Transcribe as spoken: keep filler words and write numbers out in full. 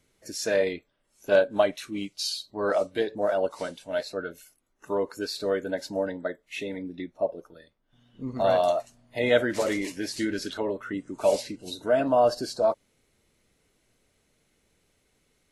to say that my tweets were a bit more eloquent when I sort of broke this story the next morning by shaming the dude publicly. Mm-hmm. uh, hey everybody, this dude is a total creep who calls people's grandmas to stalk